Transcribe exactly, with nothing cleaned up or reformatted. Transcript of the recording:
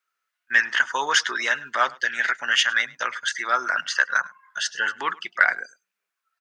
Mentre fou estudiant va obtenir reconeixement del Festival d'Amsterdam, Estrasburg i Praga.